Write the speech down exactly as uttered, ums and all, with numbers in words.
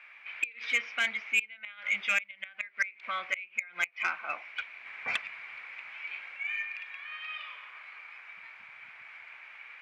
It was just fun to see them out enjoying another great fall day here in Lake Tahoe.